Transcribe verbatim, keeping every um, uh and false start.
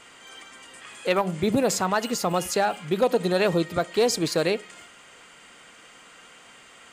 एवं विभिन्न सामाजिक समस्या विगत दिन में होइतिबा केस विषय